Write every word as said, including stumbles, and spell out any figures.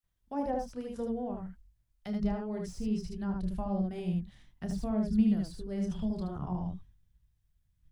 Why dost leave the war? And downward ceased he not to follow main, as far as Minos, who lays hold on all.